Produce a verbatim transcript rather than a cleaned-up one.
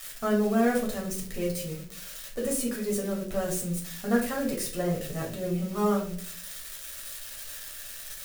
I am aware of what I must appear to you, but this secret is another person's, and I cannot explain it without doing him harm.